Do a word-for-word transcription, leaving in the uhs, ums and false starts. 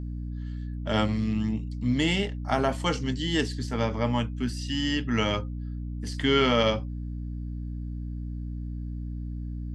Hem, mais à la fois, je me dis: «Est-ce que ça va vraiment être possible?» Est-ce que, heu